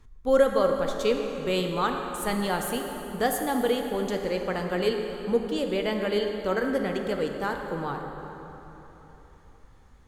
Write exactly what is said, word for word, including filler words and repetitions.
பூரப் அவுர் பஷ்சிம், பெயிமான், சன்யாசி, தஸ் நம்ப்ரி போன்ற திரைப்படங்களில் முக்கிய வேடங்களில் தொடர்ந்து நடிக்க வைத்தார் குமார்.